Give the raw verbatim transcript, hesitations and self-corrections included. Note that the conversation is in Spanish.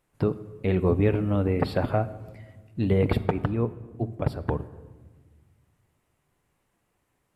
El gobierno de Sajá le expedió un pasaporte.